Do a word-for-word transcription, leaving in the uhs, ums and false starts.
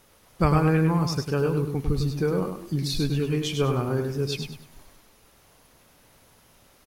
Parallèlement à sa carrière de compositeur, il se dirige vers la réalisation.